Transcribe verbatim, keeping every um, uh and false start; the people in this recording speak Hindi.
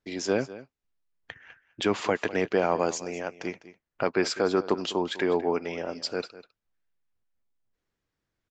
चीज है जो फटने पे आवाज नहीं आती। अब इसका जो तुम सोच रहे हो वो नहीं आंसर।